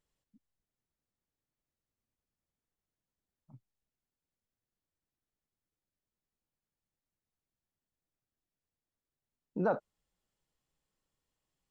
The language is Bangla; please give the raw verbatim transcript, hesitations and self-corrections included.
না,